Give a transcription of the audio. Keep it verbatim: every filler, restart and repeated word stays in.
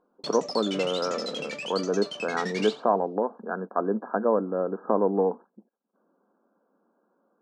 ادراك ولا ولا لسه يعني لسه على الله، يعني اتعلمت حاجة ولا لسه على الله؟